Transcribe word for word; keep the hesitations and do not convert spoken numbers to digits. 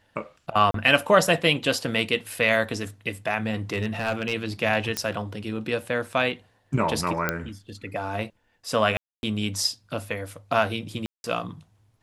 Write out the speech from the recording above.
Um, and of course, I think just to make it fair, because if, if Batman didn't have any of his gadgets, I don't think it would be a fair fight. No, just no way. He's just a guy. So like he needs a fair. Uh, he he needs um